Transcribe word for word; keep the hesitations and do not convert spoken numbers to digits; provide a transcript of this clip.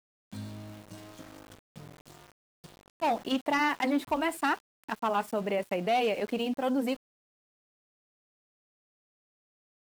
Bom, e para a gente começar a falar sobre essa ideia, eu queria introduzir